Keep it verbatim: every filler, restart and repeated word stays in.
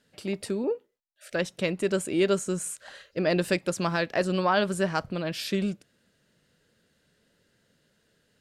zwei. Vielleicht kennt ihr das eh, das ist im Endeffekt, dass man halt, also normalerweise hat man ein Schild